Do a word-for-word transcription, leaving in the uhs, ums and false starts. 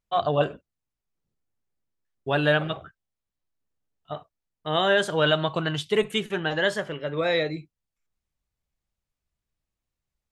اه ولا ولا لما اه آه يا اسطى، ولا لما كنا نشترك فيه في المدرسه في الغدوايه دي.